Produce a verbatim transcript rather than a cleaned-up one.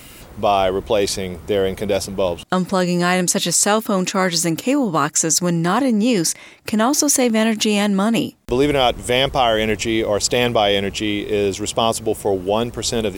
by replacing their incandescent bulbs. Unplugging items such as cell phone chargers and cable boxes when not in use can also save energy and money. Believe it or not, Vampire Energy or Standby Energy is responsible for one percent of